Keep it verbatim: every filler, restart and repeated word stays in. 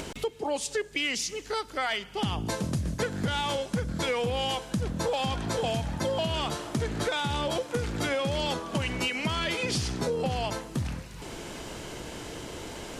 Это просто песня какая-то. Какао, какао, ко-ко-ко. Какао, какао, понимаешь, ко?